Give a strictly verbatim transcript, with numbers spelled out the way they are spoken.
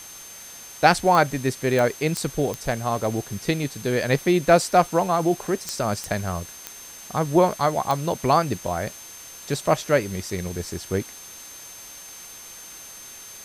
That's why I did this video in support of Ten Hag. I will continue to do it. And if he does stuff wrong, I will criticize Ten Hag. I won't, I, I'm not blinded by it. Just frustrated me seeing all this this week.